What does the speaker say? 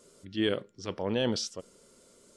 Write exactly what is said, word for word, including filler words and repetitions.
где заполняемость